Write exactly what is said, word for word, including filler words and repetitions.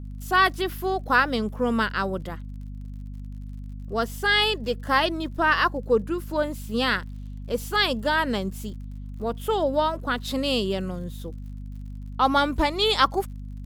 Sagyefo Kwame Nkrumah awoda. Wɔsan de kae nnipa akokodufoɔ nsia a ɛsiane Ghana nti wɔtoo wɔn kwa kyeneeɛ no nso. Ɔmampanin Akufo